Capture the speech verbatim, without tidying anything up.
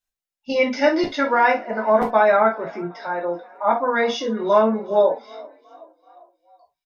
He intended to write an autobiography titled Operation Lone Wolf.